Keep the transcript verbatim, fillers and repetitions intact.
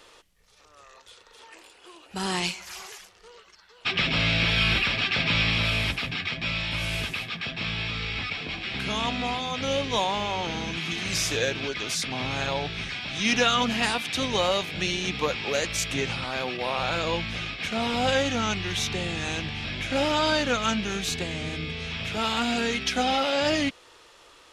Bye. Come on along, he said with a smile. You don't have to love me, but let's get high a while. Try to understand, try to understand, try, try.